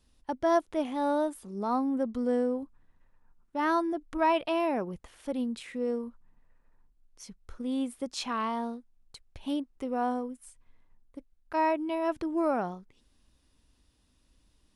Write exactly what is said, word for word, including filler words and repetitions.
Above the hills, along the blue, round the bright air with footing true, to please the child, to paint the rose, the gardener of the world